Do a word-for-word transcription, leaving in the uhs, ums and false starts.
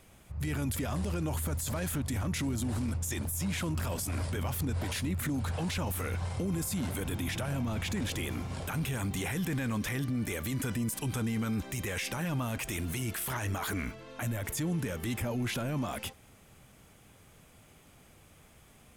Während wir andere noch verzweifelt die Handschuhe suchen, sind Sie schon draußen, bewaffnet mit Schneepflug und Schaufel. Ohne Sie würde die Steiermark stillstehen. Danke an die Heldinnen und Helden der Winterdienstunternehmen, die der Steiermark den Weg frei machen. Eine Aktion der W K O Steiermark.